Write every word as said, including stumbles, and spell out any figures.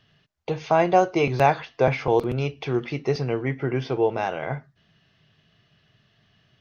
To find out the exact threshold we need to repeat this in a reproducible manner.